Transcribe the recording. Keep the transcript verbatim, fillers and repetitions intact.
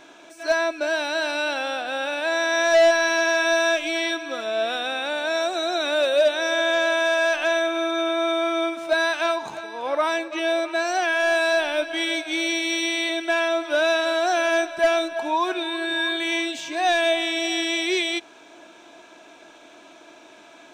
السماء ماء فأخرجنا به نبات كل شيء